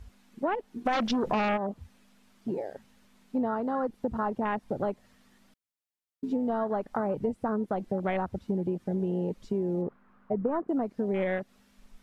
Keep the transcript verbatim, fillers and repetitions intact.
what led you all here? You know, I know it's the podcast, but like, did you know, like, all right, this sounds like the right opportunity for me to advance in my career,